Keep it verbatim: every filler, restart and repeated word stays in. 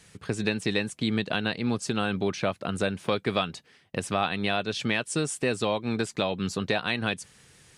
Präsident Selenskyj mit einer emotionalen Botschaft an sein Volk gewandt. Es war ein Jahr des Schmerzes, der Sorgen, des Glaubens und der Einheit.